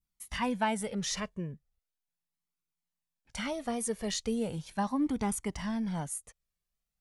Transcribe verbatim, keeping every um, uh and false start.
Teilweise im Schatten. Teilweise verstehe ich, warum du das getan hast.